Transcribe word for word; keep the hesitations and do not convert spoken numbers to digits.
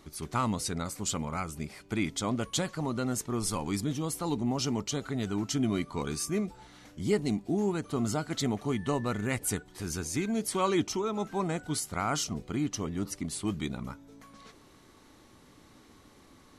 Kad su tamo se naslušamo raznih priča, onda čekamo da nas prozovu. Između ostalog možemo čekanje da učinimo i korisnim. Jednim uvetom zakačimo koji dobar recept za zimnicu, ali i čujemo po neku strašnu priču o ljudskim sudbinama.